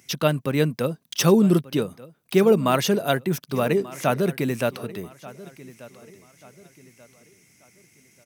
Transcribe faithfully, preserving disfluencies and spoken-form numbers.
दशकांपर्यंत छऊ नृत्य केवळ मार्शल आर्टिस्टद्वारे सादर केले जात होते.